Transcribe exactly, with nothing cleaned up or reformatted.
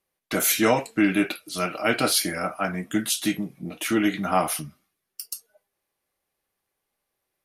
Der Fjord bildet seit alters her einen günstigen natürlichen Hafen.